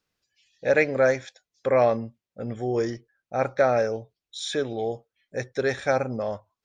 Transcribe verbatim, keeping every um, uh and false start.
Er enghraifft, bron yn fwy ar gael, sylw, edrych arno.